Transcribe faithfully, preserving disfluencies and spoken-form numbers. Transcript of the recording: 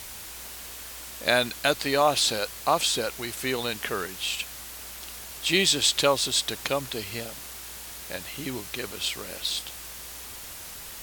And at the offset, offset, we feel encouraged. Jesus tells us to come to him, and he will give us rest.